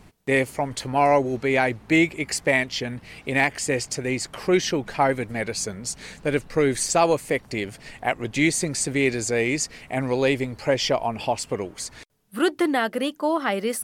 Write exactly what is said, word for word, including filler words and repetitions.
There from tomorrow will be a big expansion in access to these crucial COVID medicines that have proved so effective at reducing severe disease and relieving pressure on hospitals. वृद्ध नागरिक को high risk